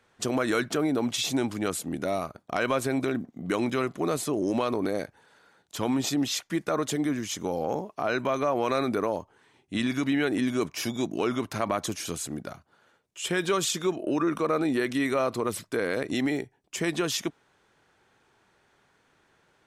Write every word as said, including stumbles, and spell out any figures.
정말 열정이 넘치시는 분이었습니다. 알바생들 명절 보너스 오만 원에 점심 식비 따로 챙겨주시고 알바가 원하는 대로 일 급이면 일 급, 주급, 월급 다 맞춰주셨습니다. 최저시급 오를 거라는 얘기가 돌았을 때 이미 최저시급